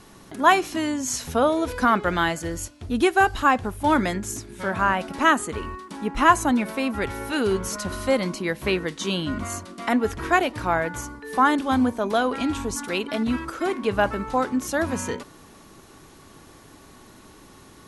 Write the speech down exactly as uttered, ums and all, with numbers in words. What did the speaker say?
Life is full of compromises. You give up high performance for high capacity. You pass on your favorite foods to fit into your favorite jeans. And with credit cards, find one with a low interest rate and you could give up important services.